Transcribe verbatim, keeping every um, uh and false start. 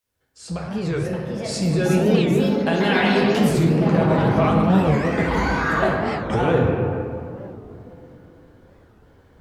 صباح كي جا سي جاري انا عيط كيزيد كامل